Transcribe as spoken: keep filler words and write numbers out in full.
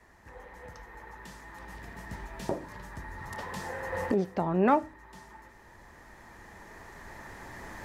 il tonno,